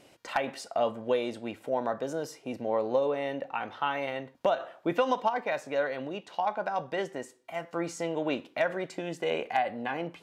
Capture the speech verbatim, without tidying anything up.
types of ways we form our business. He's more low end, I'm high end. But we film a podcast together and we talk about business every single week, every Tuesday at nine p